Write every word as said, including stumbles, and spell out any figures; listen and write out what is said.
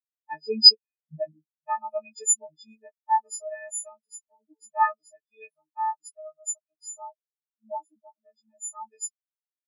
A gente ainda está novamente escondida, a nossa oração, os dados aqui levantados pela nossa produção, mostra um pouco da dimensão desse